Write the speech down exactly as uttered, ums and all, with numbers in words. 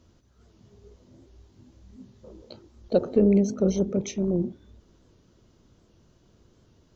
Так ты мне скажи почему.